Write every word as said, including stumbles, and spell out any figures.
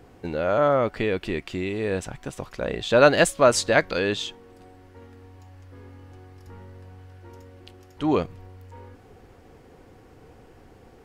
Na, okay, okay, okay. Sag das doch gleich. Ja, dann esst was. Stärkt euch. Du.